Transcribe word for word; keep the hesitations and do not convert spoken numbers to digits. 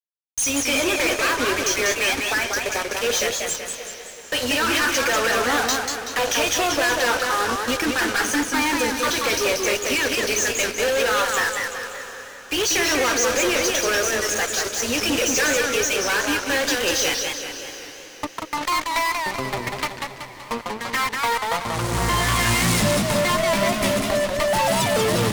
So you can integrate Avi into your advanced scientific applications. But you don't have to go it alone. At K twelve lab dot com, you can find lesson plans and project ideas so you can do something really awesome. Be sure to watch the video tutorials in the section so you can get started using LabVIEW for education.